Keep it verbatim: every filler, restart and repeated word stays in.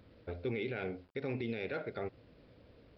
Tôi nghĩ là cái thông tin này rất là cần